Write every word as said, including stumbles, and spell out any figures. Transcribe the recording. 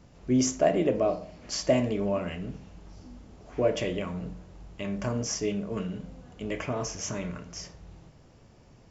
We studied about Stanley Warren, Hua Chai Yong, and Tan Sin Aun in The class assignment.